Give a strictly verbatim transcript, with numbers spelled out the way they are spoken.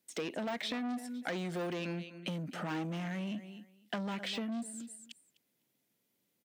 state elections? Are you voting in primary elections?